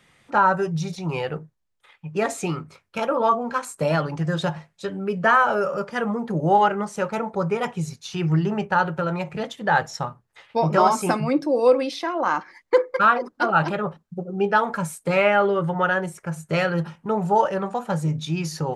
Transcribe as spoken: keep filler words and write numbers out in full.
contável de dinheiro. E assim, quero logo um castelo, entendeu? Já, já me dá, eu eu quero muito ouro, não sei, eu quero um poder aquisitivo limitado pela minha criatividade só. Pô, Então, assim, nossa, muito ouro, Ixalá. ai, sei lá, quero me dar um castelo, eu vou morar nesse castelo. Não vou, eu não vou fazer disso